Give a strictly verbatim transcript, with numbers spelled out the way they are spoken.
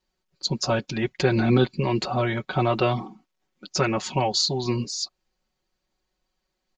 Zurzeit lebt er in Hamilton, Ontario, Kanada, mit seiner Frau Susan St.